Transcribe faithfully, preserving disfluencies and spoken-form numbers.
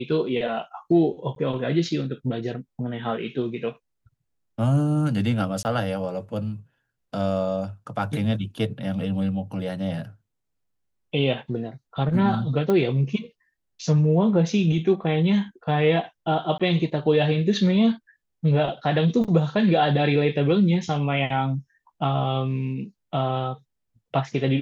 itu ya aku oke-oke aja sih untuk belajar mengenai hal itu gitu. Oh, jadi nggak masalah ya, walaupun eh kepakainya dikit yang ilmu-ilmu kuliahnya ya. Iya, benar. Karena Mm-mm. nggak tahu ya, mungkin semua nggak sih gitu kayaknya kayak uh, apa yang kita kuliahin itu sebenarnya nggak kadang tuh bahkan nggak ada relatable-nya sama yang um, uh, pas kita di